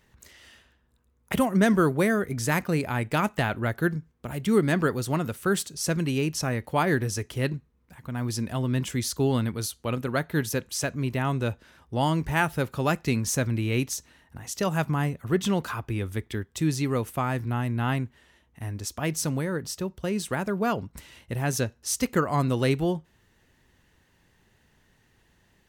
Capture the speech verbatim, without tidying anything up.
I don't remember where exactly I got that record, but I do remember it was one of the first seventy-eights I acquired as a kid, back when I was in elementary school, and it was one of the records that set me down the long path of collecting seventy-eights, and I still have my original copy of Victor two zero five nine nine, and despite some wear, it still plays rather well. It has a sticker on the label